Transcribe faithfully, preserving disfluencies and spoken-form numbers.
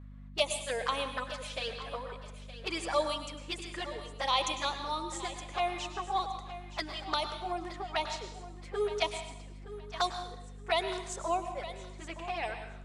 Yes, sir, I am not ashamed to own it. It is owing to his goodness that I did not long since perish for want, and leave my poor little wretches, too destitute, helpless, friendless orphans, to the care